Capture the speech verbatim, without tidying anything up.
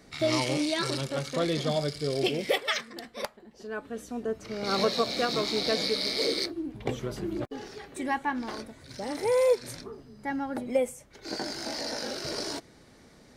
T'as eu combien? On n'intéresse pas les gens avec les robots. J'ai l'impression d'être un reporter dans une case de boue. Celui-là, c'est bizarre. Tu dois pas mordre. Arrête! T'as mordu. Laisse.